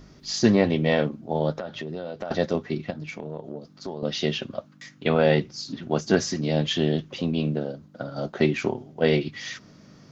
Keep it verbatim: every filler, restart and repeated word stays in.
四年里面，我倒觉得大家都可以看得出我做了些什么，因为我这四年是拼命的，呃，可以说为